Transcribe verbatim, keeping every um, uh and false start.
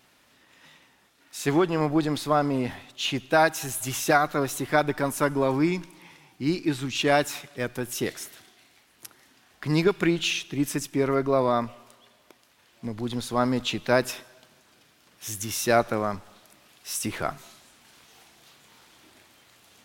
Сегодня мы будем с вами читать с десятого стиха до конца главы и изучать этот текст. Книга Притч, тридцать первая глава. Мы будем с вами читать с десятого стиха.